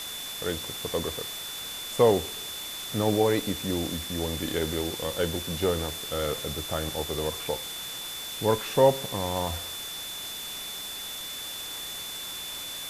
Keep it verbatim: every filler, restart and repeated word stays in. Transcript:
registered photographers. So no worry if you if you won't be able uh, able to join us uh, at the time of the workshop. Workshop. Uh,